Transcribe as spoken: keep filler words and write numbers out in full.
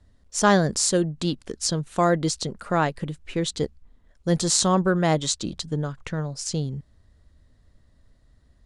Silence so deep that some far-distant cry could have pierced it lent a somber majesty to the nocturnal scene.